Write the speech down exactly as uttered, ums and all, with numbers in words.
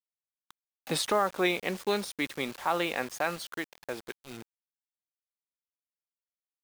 Historically, influence between Pali and Sanskrit has been